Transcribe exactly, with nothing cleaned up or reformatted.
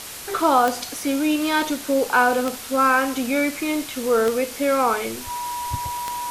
caused Serena to pull out of a planned European tour with Heroin.